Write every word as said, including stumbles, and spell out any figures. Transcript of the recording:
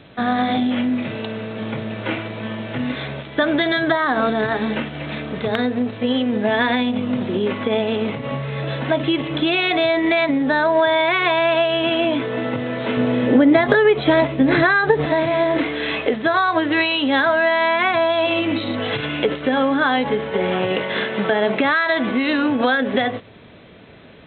Something about us doesn't seem right these days, like keeps getting in the way. With every choice and how the plan is always rearranged, it's so hard to say, but I've gotta do what's best.